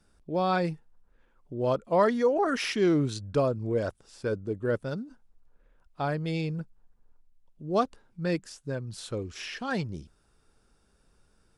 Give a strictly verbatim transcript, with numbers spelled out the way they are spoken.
"Why, what are your shoes done with?" said the Gryphon. "I mean, what makes them so shiny?"